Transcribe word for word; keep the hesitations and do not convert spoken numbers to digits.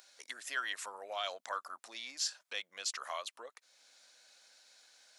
Your theory for a while, Parker, please, begged Mister Hosbrook.